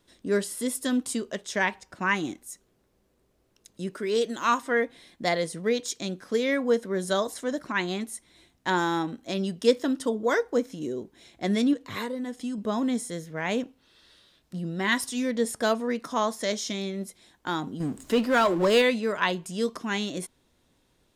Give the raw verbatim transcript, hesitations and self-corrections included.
your system to attract clients. You create an offer that is rich and clear with results for the clients, um, and you get them to work with you. And then you add in a few bonuses, right? You master your discovery call sessions. Um, you figure out where your ideal client is.